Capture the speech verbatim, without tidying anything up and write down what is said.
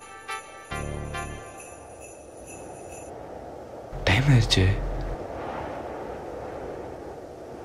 Time ஆயிடுச்சு.